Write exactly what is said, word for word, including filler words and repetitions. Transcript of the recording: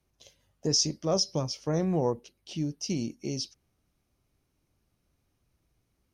The C plus plus framework Qt is